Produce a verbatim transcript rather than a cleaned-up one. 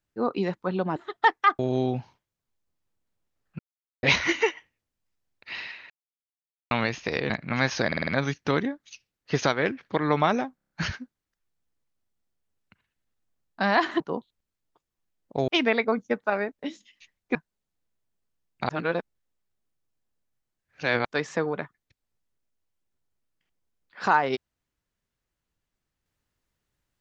y después lo mato. Uh, no me sé, no me suena esa historia. Jezabel, por lo mala. Ah, tú. Oh, Y dele con Jezabel. ah, No, no era- Reba- estoy segura. Jai.